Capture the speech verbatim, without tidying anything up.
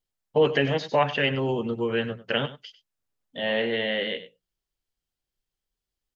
Pô, teve uns cortes aí no, no governo Trump. É,